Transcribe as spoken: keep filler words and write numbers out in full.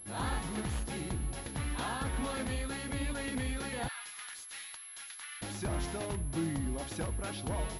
Отпусти, ах, мой милый, милый, милый. Все, что было, все прошло.